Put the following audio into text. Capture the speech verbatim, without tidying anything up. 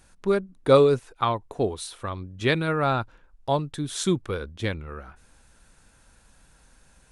Upward goeth our course from genera onto supergenera.